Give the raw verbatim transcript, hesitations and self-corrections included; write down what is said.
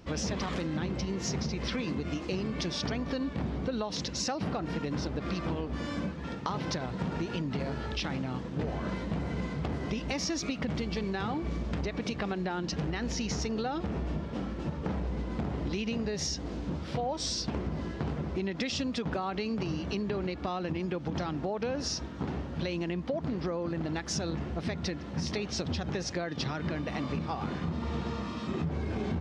was set up in nineteen sixty-three with the aim to strengthen the lost self-confidence of the people after the India-China War. The S S B contingent now, Deputy Commandant Nancy Singla, leading this force, in addition to guarding the Indo-Nepal and Indo-Bhutan borders, playing an important role in the Naxal-affected states of Chhattisgarh, Jharkhand and Bihar.